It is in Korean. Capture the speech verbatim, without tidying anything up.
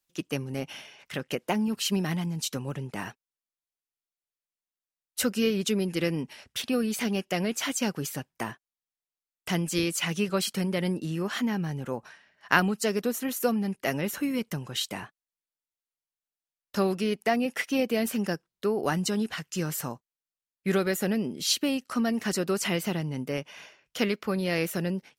있기 때문에 그렇게 땅 욕심이 많았는지도 모른다. 초기의 이주민들은 필요 이상의 땅을 차지하고 있었다. 단지 자기 것이 된다는 이유 하나만으로 아무짝에도 쓸 수 없는 땅을 소유했던 것이다. 더욱이 땅의 크기에 대한 생각도 완전히 바뀌어서 유럽에서는 십 에이커만 가져도 잘 살았는데 캘리포니아에서는